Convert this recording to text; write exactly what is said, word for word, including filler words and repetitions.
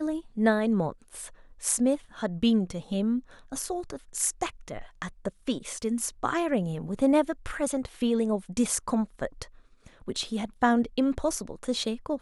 nearly nine months, Smith had been to him a sort of spectre at the feast, inspiring him with an ever-present feeling of discomfort, which he had found impossible to shake off.